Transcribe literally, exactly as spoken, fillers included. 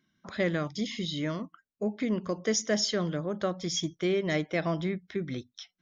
Après leur diffusion, aucune contestation de leur authenticité n'a été rendue publique.